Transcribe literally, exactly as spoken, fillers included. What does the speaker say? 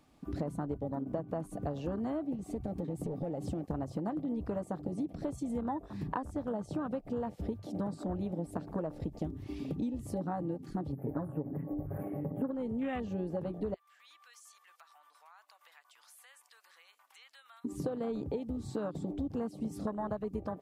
Presse indépendante d'Atas à Genève, il s'est intéressé aux relations internationales de Nicolas Sarkozy, précisément à ses relations avec l'Afrique dans son livre Sarko l'Africain. Il sera notre invité dans ce journal. Journée nuageuse avec de la pluie possible par endroits, température seize degrés dès demain. Soleil et douceur sur toute la Suisse romande avec des températures